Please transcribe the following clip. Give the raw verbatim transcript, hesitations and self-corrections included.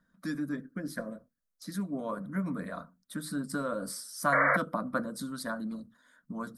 对对对，混淆了。其实我认为啊，就是这三个版本的蜘蛛侠里面，我